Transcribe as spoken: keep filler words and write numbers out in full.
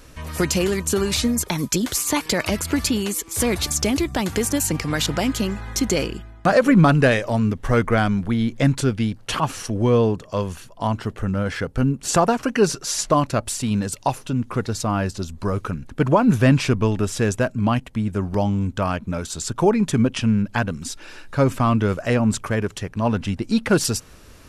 For tailored solutions and deep sector expertise, search Standard Bank Business and Commercial Banking today. Now, every Monday on the program, we enter the tough world of entrepreneurship. And South Africa's startup scene is often criticized as broken. But one venture builder says that might be the wrong diagnosis. According to Mitchin Adams, co-founder of Aeon's Creative Technology, the ecosystem